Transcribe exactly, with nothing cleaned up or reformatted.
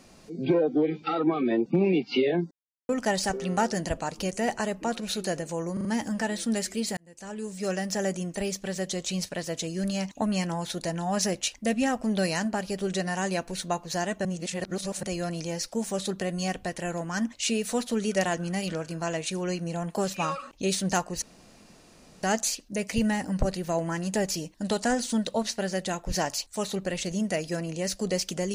droguri, armament, muniție. Care s-a plimbat între parchete are patru sute de volume în care sunt descrise în detaliu violențele din treisprezece cincisprezece iunie o mie nouă sute nouăzeci. De-abia acum doi ani, parchetul general i-a pus sub acuzare pe Mișel Ion Iliescu, fostul premier Petre Roman și fostul lider al minerilor din Valea Jiului Miron Cosma. Ei sunt acuzați de crime împotriva umanității. În total sunt optsprezece acuzați. Fostul președinte Ion Iliescu deschide